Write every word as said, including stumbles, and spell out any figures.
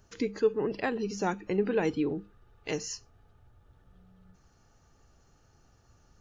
gegriffen und ehrlich gesagt eine Beleidigung. S.